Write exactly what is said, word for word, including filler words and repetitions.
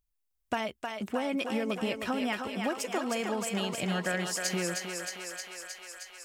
But, but when, when you're looking at cognac, what do the labels mean in regards to